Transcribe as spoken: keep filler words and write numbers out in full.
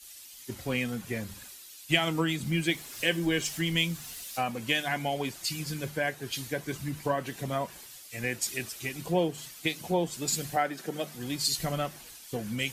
You're playing again. Deanna Marie's music everywhere streaming. Um, again, I'm always teasing the fact that she's got this new project come out, and it's it's getting close, getting close. Listening parties coming up, releases coming up. So make